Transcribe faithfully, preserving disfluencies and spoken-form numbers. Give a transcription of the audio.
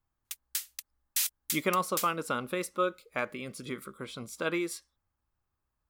You can also find us on Facebook at the Institute for Christian Studies.